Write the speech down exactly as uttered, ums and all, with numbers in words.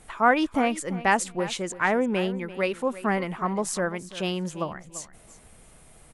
Hearty thanks and best wishes. I remain your grateful friend and humble servant, James Lawrence.